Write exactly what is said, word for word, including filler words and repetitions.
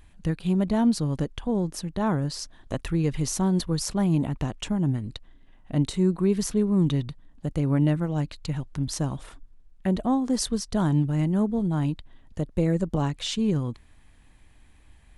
there came a damsel that told Sir Darus that three of his sons were slain at that tournament, and two grievously wounded, that they were never like to help themselves. And all this was done by a noble knight that bare the black shield.